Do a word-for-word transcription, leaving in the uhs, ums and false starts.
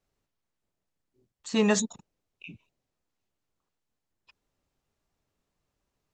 Sí, no sé.